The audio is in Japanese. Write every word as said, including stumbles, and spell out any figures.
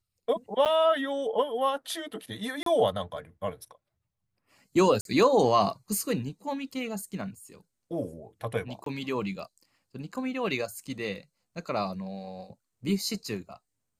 和洋、和中ときて、洋は何かあるあるんですか？洋です。洋は、すごい煮込み系が好きなんですよ。おお、例えば。煮込み料理が。煮込み料理が好きで、だから、あのー、ビーフシチューが